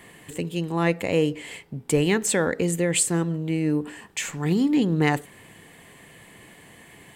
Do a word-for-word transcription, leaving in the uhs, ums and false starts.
Thinking like a dancer, is there some new training method?